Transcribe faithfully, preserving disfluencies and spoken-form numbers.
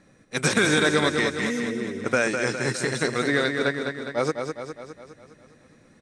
Entonces era como que, o sea, prácticamente era que, pasa, pasa, pasa, pasa, pasa.